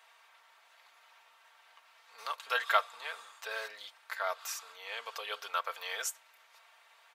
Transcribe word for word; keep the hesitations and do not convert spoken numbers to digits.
No, delikatnie, delikatnie, bo to jodyna pewnie jest.